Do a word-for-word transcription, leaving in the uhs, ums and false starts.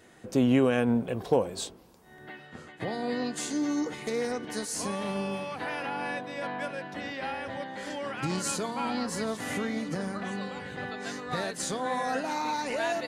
the U N employs. Won't you help to sing? Oh, had I the ability, I would pour out these songs of freedom. That's all I have.